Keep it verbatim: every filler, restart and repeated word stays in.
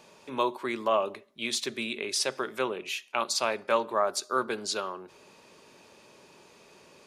Mokri Lug used to be a separate village outside Belgrade's urban zone.